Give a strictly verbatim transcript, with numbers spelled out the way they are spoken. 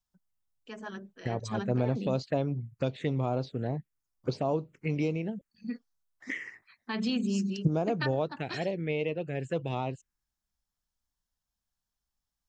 कैसा लगता है, क्या अच्छा बात है, लगता है या मैंने नहीं? फर्स्ट टाइम दक्षिण भारत सुना है, और साउथ इंडियन ही ना। हाँ जी जी जी। मैंने बहुत खा, अरे मेरे तो घर से बाहर